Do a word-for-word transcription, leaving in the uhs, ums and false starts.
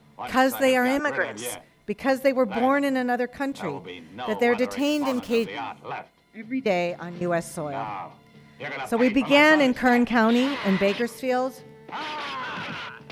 because they are immigrants, because they were born in another country, that they're detained in cages every day on U S soil. So we began in Kern County and Bakersfield.